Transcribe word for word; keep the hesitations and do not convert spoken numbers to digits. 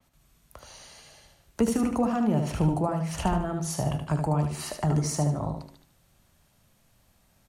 Beth yw'r gwahaniaeth rhwng gwaith rhan amser a gwaith elusennol?